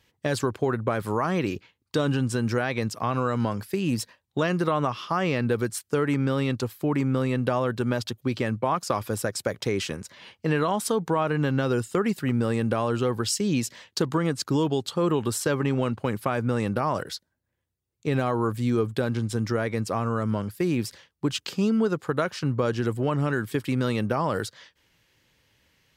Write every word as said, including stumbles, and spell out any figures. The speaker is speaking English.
As reported by Variety, Dungeons and Dragons Honor Among Thieves landed on the high end of its thirty million dollars to forty million dollars domestic weekend box office expectations, and it also brought in another thirty-three million dollars overseas to bring its global total to seventy-one point five million dollars. In our review of Dungeons and Dragons Honor Among Thieves, which came with a production budget of one hundred fifty million dollars,